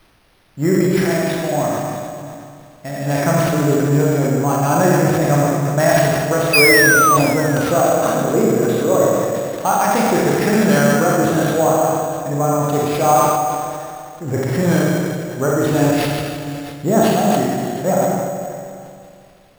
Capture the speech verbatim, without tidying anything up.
You be transformed. And that comes through the renewing of your mind. Now, I know you think I'm a massive restoration is going to bring this up. I don't believe this, really. I, I think the cocoon there represents what? Anybody want to take a shot? The cocoon represents, yes, thank you. Yeah.